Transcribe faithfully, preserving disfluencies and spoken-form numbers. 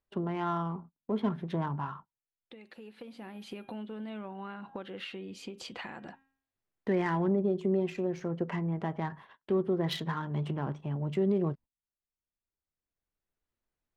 什么呀？我想是这样吧。对，可以分享一些工作内容啊，或者是一些其他的。对呀，我那天去面试的时候就看见大家都坐在食堂里面去聊天，我觉得那种